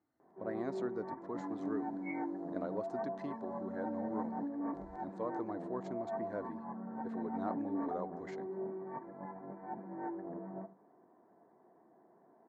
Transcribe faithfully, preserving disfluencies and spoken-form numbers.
But I answered that to push was rude, and I left it to people who had no room, and thought that my fortune must be heavy if it would not move without pushing.